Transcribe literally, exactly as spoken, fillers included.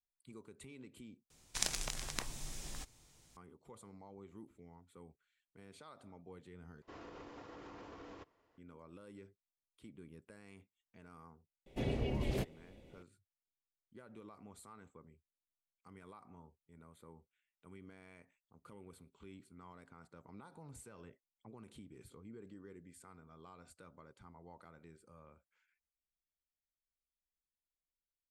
He gonna continue to keep. Uh, of course, I'm always root for him. So, man, shout out to my boy Jalen Hurts. You know, I love you. Keep doing your thing, and um, man, because you gotta do a lot more signing for me. I mean, a lot more. You know, so don't be mad. I'm coming with some cleats and all that kind of stuff. I'm not gonna sell it. I'm gonna keep it. So you better get ready to be signing a lot of stuff by the time I walk out of this uh